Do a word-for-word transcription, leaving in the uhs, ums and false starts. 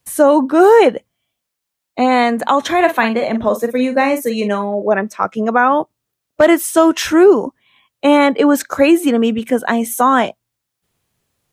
So good. And I'll try to find it and post it for you guys so you know what I'm talking about. But it's so true. And it was crazy to me because I saw it